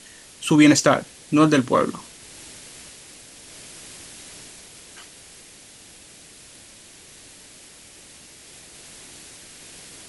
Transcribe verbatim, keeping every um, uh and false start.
su bienestar, no el del pueblo.